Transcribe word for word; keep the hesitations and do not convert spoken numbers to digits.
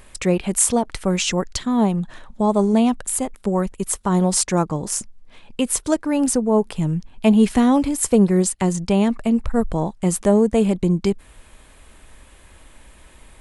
Drake had slept for a short time while the lamp set forth its final struggles. Its flickerings awoke him, and he found his fingers as damp and purple as though they had been dipped.